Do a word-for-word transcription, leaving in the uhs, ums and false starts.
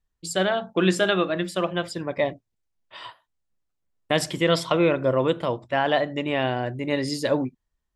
السنة كل سنة ببقى نفسي أروح نفس المكان. ناس كتير أصحابي جربتها وبتاع، لا الدنيا الدنيا لذيذة قوي.